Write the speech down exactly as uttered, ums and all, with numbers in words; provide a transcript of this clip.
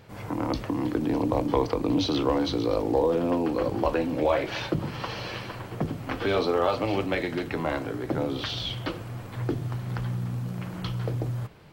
Uh, good deal about both of them. Missus Royce is a loyal, uh, loving wife. She feels that her husband would make a good commander because